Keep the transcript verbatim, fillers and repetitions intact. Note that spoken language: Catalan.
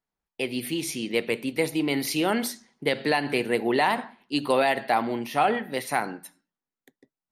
Edifici de petites dimensions, de planta irregular i coberta amb un sol vessant.